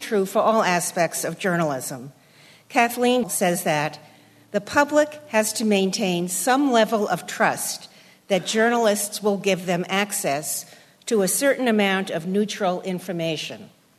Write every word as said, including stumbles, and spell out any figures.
true for all aspects of journalism. Kathleen says that the public has to maintain some level of trust that journalists will give them access to a certain amount of neutral information.